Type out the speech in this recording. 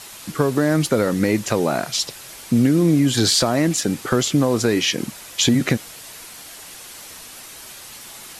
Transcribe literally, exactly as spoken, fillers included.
Programs that are made to last. Noom uses science and personalization, so you can